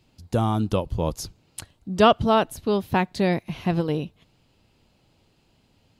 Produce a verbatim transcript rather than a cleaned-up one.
Darn dot plots. Dot plots will factor heavily.